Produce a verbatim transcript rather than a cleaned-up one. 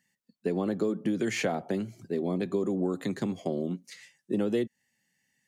They want to go do their shopping. They want to go to work and come home. You know, they